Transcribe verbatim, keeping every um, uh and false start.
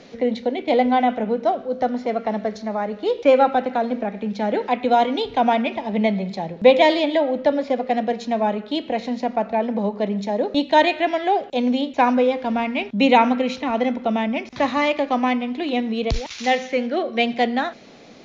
పురస్కరించుకొని తెలంగాణ ప్రభుత్వం ఉత్తమ సేవ కనపరిచిన వారికి సేవా పథకాలని ప్రకటించారు. అట్టి వారిని కమాండెంట్ అభినందించారు. బెటాలియన్ లో ఉత్తమ సేవ కనపరిచిన వారికి ప్రశంసా పత్రాలను బహుకరించారు. ఈ కార్యక్రమంలో N V Sambaiah commandant, B Ramakrishna అదనపు కమాండెంట్, సహాయక కమాండెంట్లు ఎం వీరయ్య, నర్సింగ్, వెంకన్న,